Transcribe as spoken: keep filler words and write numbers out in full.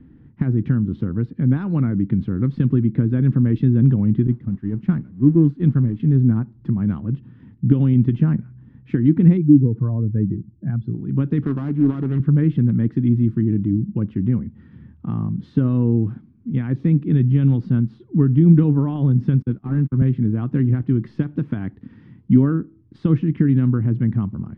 has a terms of service, and that one I'd be concerned of simply because that information is then going to the country of China. Google's information is not, to my knowledge, going to China. Sure, you can hate Google for all that they do, absolutely, but they provide you a lot of information that makes it easy for you to do what you're doing. Um, so, yeah, I think in a general sense, we're doomed overall in the sense that our information is out there. You have to accept the fact your Social Security number has been compromised.